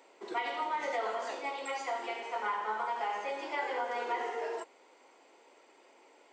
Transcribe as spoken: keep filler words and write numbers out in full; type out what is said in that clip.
マリコまででお越しになりましたお客様、まもなく斡旋時間でございます。